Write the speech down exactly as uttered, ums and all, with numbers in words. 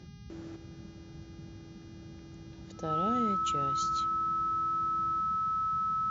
вторая часть